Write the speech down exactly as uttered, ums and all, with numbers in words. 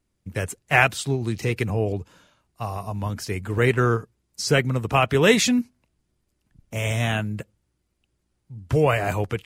That's absolutely taken hold uh, amongst a greater segment of the population. And boy, I hope it